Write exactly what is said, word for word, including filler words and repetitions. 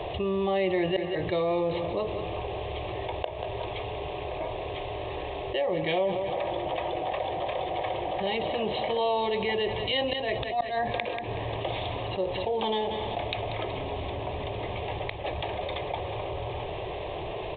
Miter, there it goes. Whoop. There we go. Nice and slow to get it in that corner. So it's holding it.